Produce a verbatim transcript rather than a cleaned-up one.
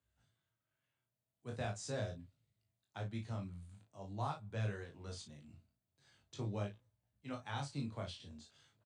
With that said, I've become a lot better at listening to what, you know, asking questions.